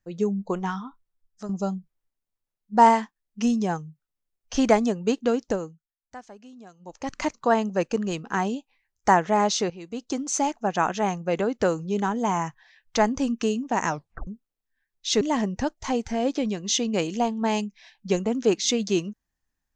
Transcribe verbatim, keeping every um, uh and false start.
nội dung của nó, vân vân. ba. Ghi nhận. Khi đã nhận biết đối tượng, ta phải ghi nhận một cách khách quan về kinh nghiệm ấy, tạo ra sự hiểu biết chính xác và rõ ràng về đối tượng như nó là, tránh thiên kiến và ảo tưởng. Sự là hình thức thay thế cho những suy nghĩ lan man, dẫn đến việc suy diễn